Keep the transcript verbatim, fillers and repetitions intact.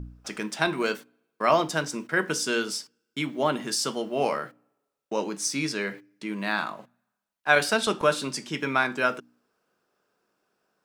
to contend with, for all intents and purposes, he won his civil war. What would Caesar do now? Our essential question to keep in mind throughout the